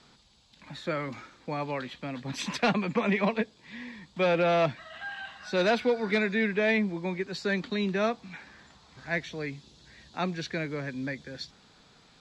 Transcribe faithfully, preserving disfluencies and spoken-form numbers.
So, well, I've already spent a bunch of time and money on it. But, uh, so that's what we're going to do today. We're going to get this thing cleaned up. Actually, I'm just going to go ahead and make this.